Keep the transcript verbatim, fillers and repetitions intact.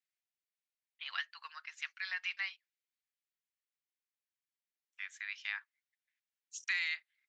Igual tú como que siempre la tienes ahí. Sí, sí, dije, ah. Sí.